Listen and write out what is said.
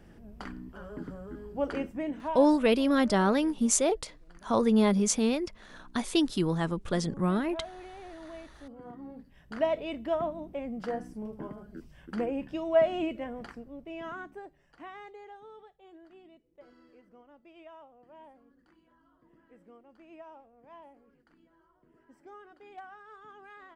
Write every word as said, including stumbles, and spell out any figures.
Well, it's been hard. All ready, my darling, he said, holding out his hand. I think you will have a pleasant ride. Let it go and just move on. Make your way down to the altar. Hand it over and leave it there. It's gonna be alright. It's gonna be alright. It's gonna be alright.